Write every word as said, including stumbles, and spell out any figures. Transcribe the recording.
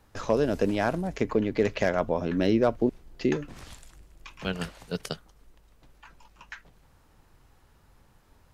Joder, no tenía armas. ¿Qué coño quieres que haga? Pues me he ido a puto, tío. Bueno, ya está.